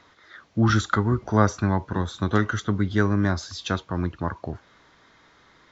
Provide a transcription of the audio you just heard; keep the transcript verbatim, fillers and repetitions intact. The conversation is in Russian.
ужас какой классный вопрос но только чтобы ела мясо сейчас помыть морковку